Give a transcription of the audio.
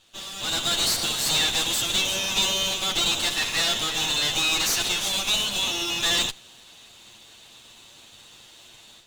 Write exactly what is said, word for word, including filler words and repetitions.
ولقد استهزئ برسل من قبلك فحاق بالذين سخروا منهم ما